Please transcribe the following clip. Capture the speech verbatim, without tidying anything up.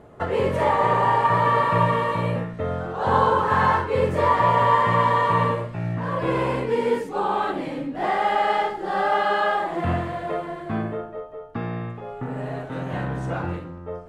Happy day, oh happy day, a baby's born in Bethlehem. Bethlehem is rocking,